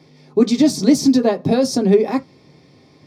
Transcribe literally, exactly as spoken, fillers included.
Would you just listen to that person who